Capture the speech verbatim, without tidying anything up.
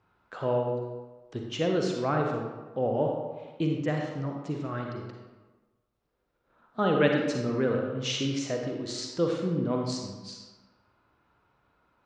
called The Jealous Rival or In Death Not Divided. I read it to Marilla and she said it was stuff and nonsense.